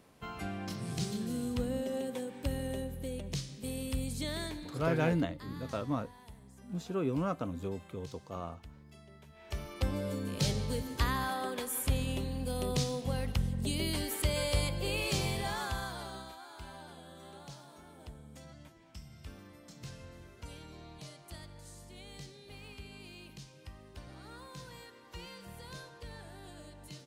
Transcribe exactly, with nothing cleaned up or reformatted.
捉えられない。だからまあむしろ世の中の状況とか